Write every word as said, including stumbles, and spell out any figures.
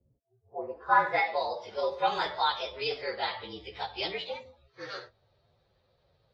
Or to cause that ball to go from my pocket, reoccur back beneath the cup. Do you understand? Uh-huh.